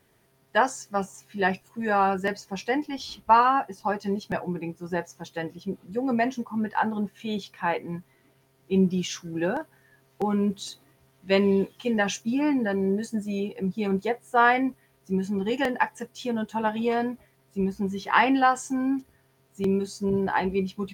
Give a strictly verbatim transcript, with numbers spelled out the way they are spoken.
Das, was vielleicht früher selbstverständlich war, ist heute nicht mehr unbedingt so selbstverständlich. Junge Menschen kommen mit anderen Fähigkeiten in die Schule. Und wenn Kinder spielen, dann müssen sie im Hier und Jetzt sein. Sie müssen Regeln akzeptieren und tolerieren. Sie müssen sich einlassen. Sie müssen ein wenig Motivation